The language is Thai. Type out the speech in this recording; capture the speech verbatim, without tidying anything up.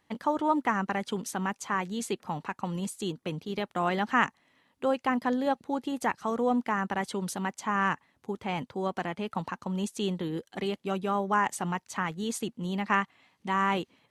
เข้าร่วมการประชุมสมัชชายี่สิบของพรรคคอมมิวนิสต์จีนเป็นที่เรียบร้อยแล้วค่ะโดยการคัดเลือกผู้ที่จะเข้าร่วมการประชุมสมัชชาผู้แทนทั่วประเทศของพรรคคอมมิวนิสต์จีนหรือเรียกย่อๆว่าสมัชชายี่สิบนี้นะคะได้